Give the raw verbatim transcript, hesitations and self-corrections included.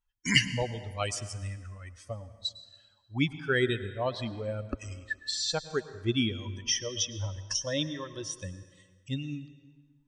mobile devices and Android phones. We've created at AussieWeb a separate video that shows you how to claim your listing in